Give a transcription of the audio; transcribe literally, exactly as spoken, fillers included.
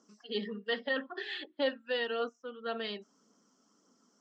Sì, è vero, è vero, assolutamente.